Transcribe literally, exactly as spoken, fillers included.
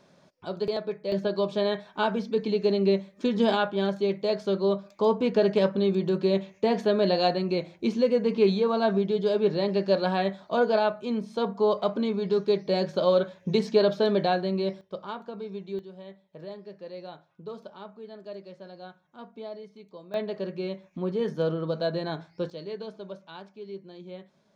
अब देखिए यहाँ पे टेक्स्ट का ऑप्शन है, आप इस पे क्लिक करेंगे, फिर जो है आप यहाँ से टेक्स्ट को कॉपी करके अपनी वीडियो के टेक्स्ट में लगा देंगे। इसलिए कि देखिए ये वाला वीडियो जो अभी रैंक कर रहा है, और अगर आप इन सब को अपनी वीडियो के टेक्स्ट और डिस्क्रिप्शन में डाल देंगे तो आपका भी वीडियो जो है रैंक करेगा। दोस्त आपको ये जानकारी कैसा लगा, आप प्यारी सी कॉमेंट करके मुझे ज़रूर बता देना। तो चलिए दोस्तों, बस आज के लिए इतना ही है।